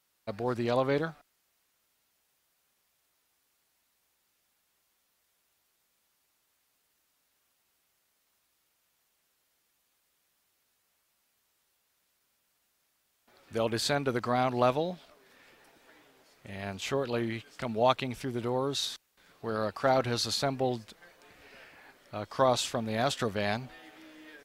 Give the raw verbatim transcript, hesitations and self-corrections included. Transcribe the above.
Aboard the elevator. They'll descend to the ground level and shortly come walking through the doors where a crowd has assembled across from the Astrovan.